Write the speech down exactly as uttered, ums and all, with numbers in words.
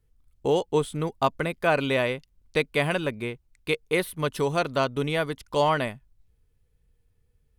ਉਹ ਉਸ ਨੂੰ ਆਪਣੇ ਘਰ ਲਿਆਏ ਤੇ ਕਹਿਣ ਲੱਗੇ ਕਿ ਇਸ ਮਛੋਹਰ ਦਾ ਦੁਨੀਆਂ ਵਿੱਚ ਕੌਣ ਏ.